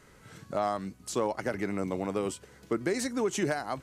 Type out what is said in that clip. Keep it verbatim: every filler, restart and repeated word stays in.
Um, so I got to get into one of those. But basically what you have